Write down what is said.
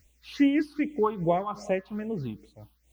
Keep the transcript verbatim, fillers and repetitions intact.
X ficou igual a sete menos Y.